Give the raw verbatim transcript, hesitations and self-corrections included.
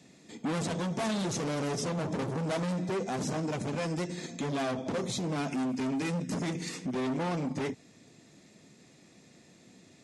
Y nos acompaña, y se lo agradecemos profundamente, a Sandra Ferrande, que es la próxima intendente de Monte.